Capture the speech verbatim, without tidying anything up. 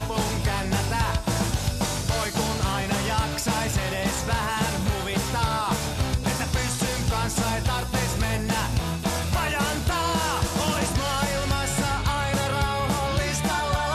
loppuun kännätä. Voi kun aina jaksais edes vähän huvittaa, että pyssyn kanssa ei tarvitsisi mennä vajantaa. Ois maailmassa aina rauhallista.